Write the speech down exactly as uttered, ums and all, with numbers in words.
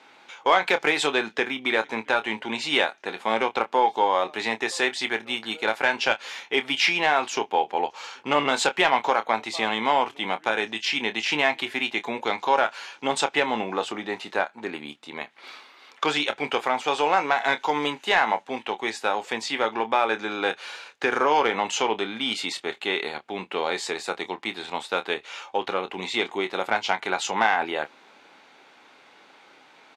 Ho anche appreso del terribile attentato in Tunisia. Telefonerò tra poco al presidente Essebsi per dirgli che la Francia è vicina al suo popolo. Non sappiamo ancora quanti siano i morti, ma pare decine, decine anche i feriti, e comunque ancora non sappiamo nulla sull'identità delle vittime. Così appunto François Hollande, ma eh, commentiamo appunto questa offensiva globale del terrore, non solo dell'ISIS, perché eh, appunto a essere state colpite sono state, oltre alla Tunisia, il Kuwait e la Francia, anche la Somalia.